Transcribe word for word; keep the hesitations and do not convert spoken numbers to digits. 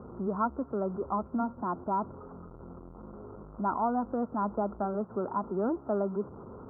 you have to select the optional Snapchat. Now all of your Snapchat photos will appear. Select this